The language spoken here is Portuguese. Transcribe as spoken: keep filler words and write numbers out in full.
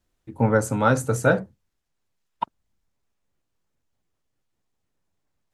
e conversa mais, tá certo?